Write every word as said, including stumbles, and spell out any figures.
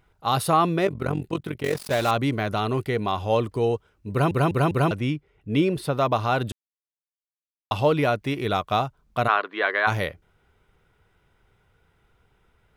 आसाम में ब्रह्मपुत्र के सैलाबी मैदानों के माहौल को ब्रह्म ब्रह्म ब्रह्म ब्रह्म नदी नीम सदाबहार माहौलियाती इलाक़ा करार दिया गया है।